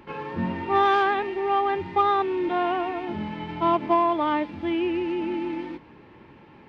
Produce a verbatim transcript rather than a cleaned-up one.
I'm growing fonder of all I see.